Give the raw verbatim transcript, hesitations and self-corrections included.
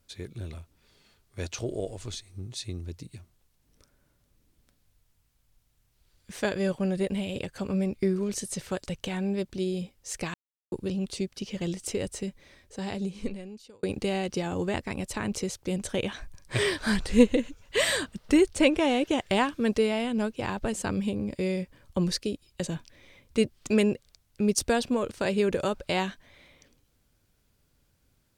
selv, eller være tro over for sine, sine værdier. Før vi runder den her af og kommer med en øvelse til folk, der gerne vil blive skarpe på, hvilken type de kan relatere til, så har jeg lige en anden sjov en. Det er, at jeg jo hver gang jeg tager en test, bliver en treer. og, det, og det tænker jeg ikke, jeg er, men det er jeg nok i arbejdssammenhæng. Øh, og måske, altså, det, men mit spørgsmål for at hæve det op er,